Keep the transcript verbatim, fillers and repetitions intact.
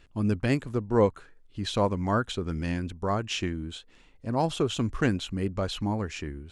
On the bank of the brook he saw the marks of the man's broad shoes, and also some prints made by smaller shoes.